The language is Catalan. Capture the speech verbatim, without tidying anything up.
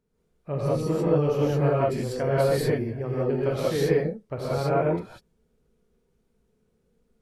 Els dos ordinadors generals de cada sèrie i el del tercer passaren